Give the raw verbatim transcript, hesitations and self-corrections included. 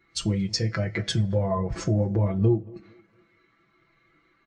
It's where you take like a two bar or four bar loop